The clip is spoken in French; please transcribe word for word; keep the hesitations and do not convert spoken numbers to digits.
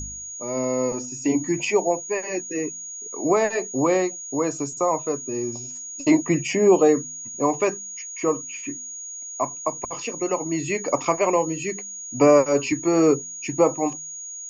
Euh, c'est c'est une culture en fait. Et- ouais, ouais, ouais, c'est ça en fait. Et c'est une culture et, et en fait, tu, tu- tu- à, à partir de leur musique, à travers leur musique, bah, tu peux, tu peux apprendre.